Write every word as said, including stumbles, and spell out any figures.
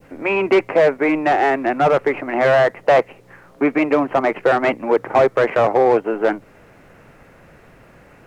Me and Dick have been, and another fisherman here, Art Stack, we've been doing some experimenting with high pressure hoses and